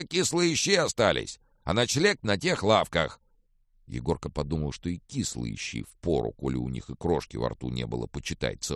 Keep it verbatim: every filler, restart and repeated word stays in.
кислые щи остались, а ночлег на тех лавках». Егорка подумал, что и кислые щи впору, коли у них и крошки во рту не было, почитай целый.